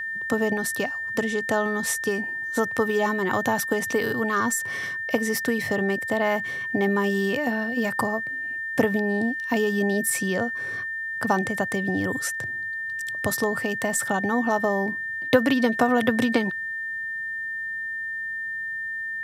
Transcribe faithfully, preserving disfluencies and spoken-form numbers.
odpovědnosti a udržitelnosti zodpovídáme na otázku, jestli u nás existují firmy, které nemají jako první a jediný cíl kvantitativní růst. Poslouchejte s chladnou hlavou. Dobrý den, Pavle, dobrý den.